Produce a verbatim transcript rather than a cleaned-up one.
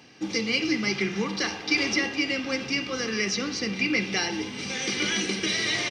Montenegro y Michael Murta, quienes ya tienen buen tiempo de relación sentimental.